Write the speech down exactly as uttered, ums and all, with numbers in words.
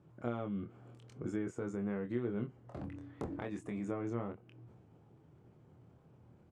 Um, Isaiah says I never agree with him. I just think he's always wrong.